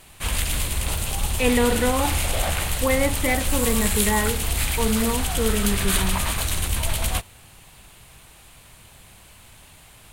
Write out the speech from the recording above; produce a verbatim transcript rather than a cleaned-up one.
El horror puede ser sobrenatural o no sobrenatural.